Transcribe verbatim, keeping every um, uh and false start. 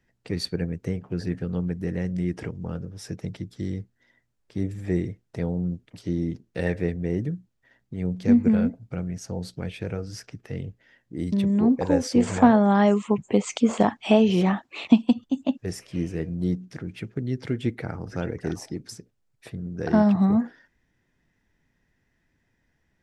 que eu experimentei, inclusive o nome dele é Nitro, mano. Você tem que, que, que ver. Tem um que é vermelho e um que é Uhum. branco. Pra mim são os mais cheirosos que tem. E, tipo, ele Nunca é ouvi surreal. falar, eu vou pesquisar. É já. Pesquisa, é nitro, tipo nitro de carro, sabe? Aqueles que, enfim, daí, tipo, Aham.